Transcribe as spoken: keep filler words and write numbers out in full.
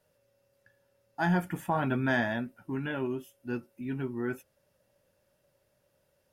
I have to find a man who knows the universe